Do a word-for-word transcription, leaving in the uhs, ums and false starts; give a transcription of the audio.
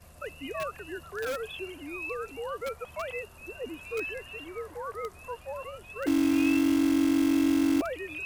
Like the arc of your career, you learn more about the finance, these projects, and you learn more about performance, right?